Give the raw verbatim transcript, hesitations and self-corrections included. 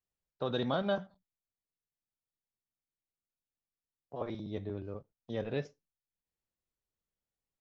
Tahu dari mana? Oh iya dulu. Iya terus?